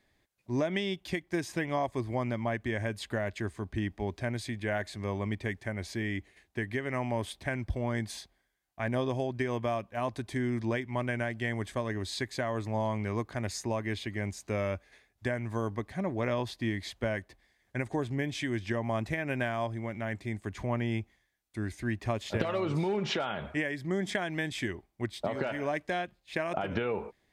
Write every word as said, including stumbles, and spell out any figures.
Let me kick this thing off with one that might be a head scratcher for people. Tennessee, Jacksonville. Let me take Tennessee. They're given almost ten points. I know the whole deal about altitude, late Monday night game, which felt like it was six hours long. They look kind of sluggish against uh, Denver, but kind of what else do you expect? And, of course, Minshew is Joe Montana now. He went nineteen for twenty through three touchdowns. I thought it was moonshine. Yeah, he's moonshine Minshew. Which do, okay. you, do you like that? Shout out to I do.